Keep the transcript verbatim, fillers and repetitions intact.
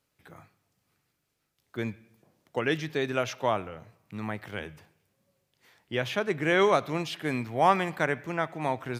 Când colegii tăi de la școală nu mai cred. E așa de greu atunci când oameni care până acum au crezut